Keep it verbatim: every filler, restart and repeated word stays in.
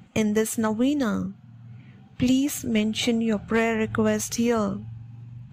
in this novena. Please mention your prayer request here.